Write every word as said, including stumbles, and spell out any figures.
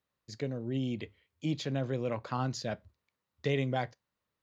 He's gonna read each and every little concept dating back